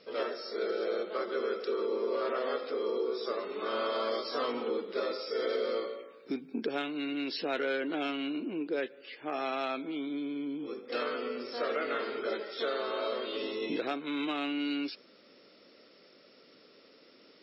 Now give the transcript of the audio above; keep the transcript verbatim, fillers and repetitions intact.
තස්ස භගවතු අරහතෝ සම්මා සම්බුද්දස්ස බුද්ධං සරණං ගච්ඡාමි බුද්ධං සරණං ගච්ඡාමි ධම්මං